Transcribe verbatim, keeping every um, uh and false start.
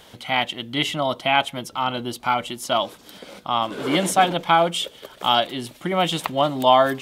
attach additional attachments onto this pouch itself. Um, the inside of the pouch uh, is pretty much just one large